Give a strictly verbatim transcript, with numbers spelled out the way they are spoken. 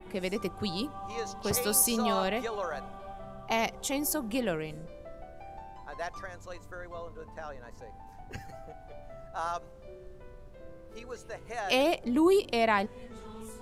che vedete qui, questo signore, è Chainsaw Gillerin. Uh, that translates very well into Italian, I say. um, he was the head. E lui era il